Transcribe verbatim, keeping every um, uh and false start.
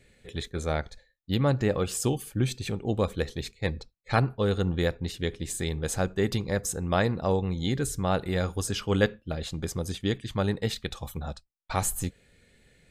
Wirklich gesagt, jemand, der euch so flüchtig und oberflächlich kennt, kann euren Wert nicht wirklich sehen, weshalb Dating-Apps in meinen Augen jedes Mal eher russisch Roulette gleichen, bis man sich wirklich mal in echt getroffen hat. Passt sie